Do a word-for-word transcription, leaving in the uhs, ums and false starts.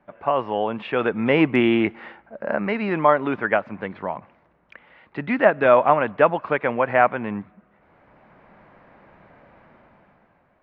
a puzzle and show that maybe, uh, maybe even Martin Luther got some things wrong. To do that, though, I want to double-click on what happened in